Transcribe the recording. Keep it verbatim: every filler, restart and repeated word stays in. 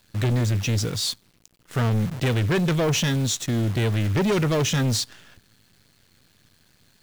good news of Jesus. From daily written devotions to daily video devotions,